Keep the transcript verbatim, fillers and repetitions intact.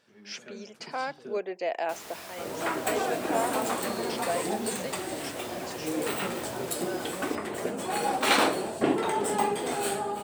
Spieltag wurde der erste Heimsieg eingefahren und steigt bis sechzehn Spiele zu spielen.